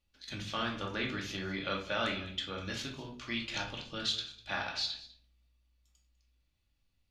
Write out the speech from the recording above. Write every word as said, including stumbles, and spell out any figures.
Confine the labor theory of value to a mythical pre-capitalist past.